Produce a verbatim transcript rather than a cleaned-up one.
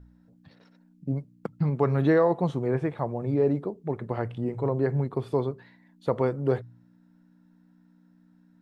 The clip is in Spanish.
Y, pues no he llegado a consumir ese jamón ibérico porque pues aquí en Colombia es muy costoso. O sea, pues lo